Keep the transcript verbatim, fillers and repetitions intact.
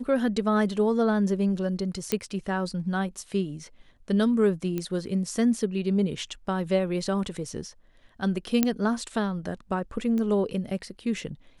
Conqueror had divided all the lands of England into sixty thousand knights' fees. The number of these was insensibly diminished by various artificers, and the king at last found that by putting the law in execution